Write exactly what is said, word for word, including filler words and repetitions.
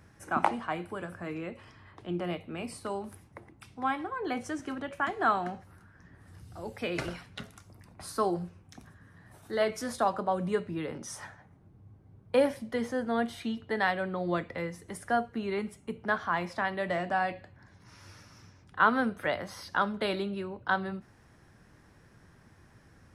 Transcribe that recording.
काफ़ी हाइप हो रखा है ये इंटरनेट में, so why not, let's just give it a try now. Okay, so let's just talk about the appearance. If this is not chic then I don't know what is. इसका appearance इतना high standard है that I'm impressed. I'm telling you, I'm impressed.